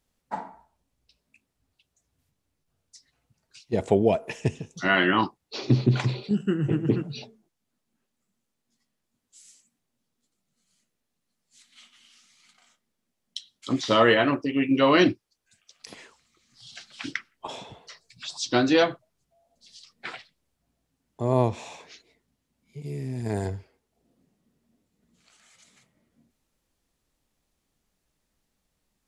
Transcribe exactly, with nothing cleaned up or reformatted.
Yeah, for what? I don't know. I'm sorry, I don't think we can go in. Scunzio? Oh, yeah.